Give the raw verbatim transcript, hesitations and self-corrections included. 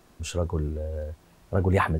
مش رجل رجل يحمد